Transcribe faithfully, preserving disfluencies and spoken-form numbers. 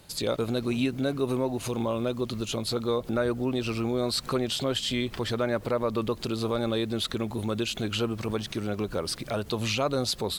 kwestia pewnego jednego wymogu formalnego dotyczącego, najogólniej rzecz ujmując, konieczności posiadania prawa do doktoryzowania na jednym z kierunków medycznych, żeby prowadzić kierunek lekarski. Ale to w żaden sposób